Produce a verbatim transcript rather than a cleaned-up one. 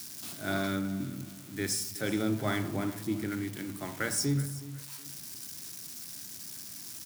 um, this thirty-one point one three kilonewton compressive.